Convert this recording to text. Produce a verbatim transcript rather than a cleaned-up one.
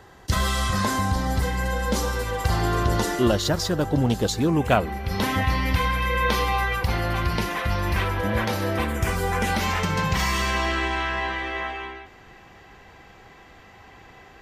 La xarxa de comunicació local.